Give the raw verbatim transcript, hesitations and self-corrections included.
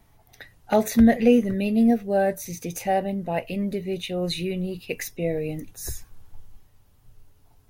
Ultimately, the meaning of words is determined by individuals' unique experience.